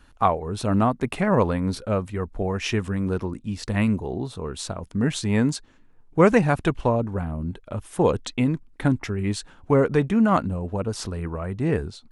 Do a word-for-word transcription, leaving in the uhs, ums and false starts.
Ours are not the carolings of your poor shivering little East Angles or South Mercians, where they have to plod round afoot in countries where they do not know what a sleigh ride is.